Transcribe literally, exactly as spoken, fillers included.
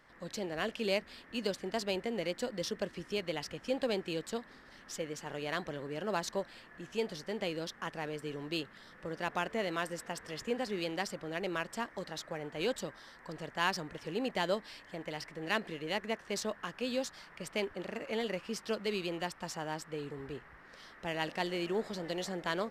ochenta en alquiler y doscientas veinte en derecho de superficie, de las que ciento veintiocho se desarrollarán por el Gobierno vasco y ciento setenta y dos a través de Irumbí. Por otra parte, además de estas trescientas viviendas, se pondrán en marcha otras cuarenta y ocho, concertadas a un precio limitado y ante las que tendrán prioridad de acceso aquellos que estén en el registro de viviendas tasadas de Irumbí. Para el alcalde de Irún, José Antonio Santano,